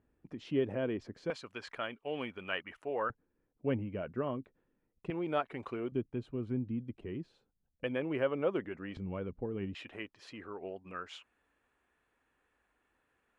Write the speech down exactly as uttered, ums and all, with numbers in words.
that she had had a success of this kind only the night before, when he got drunk, can we not conclude that this was indeed the case? And then we have another good reason why the poor lady should hate to see her old nurse.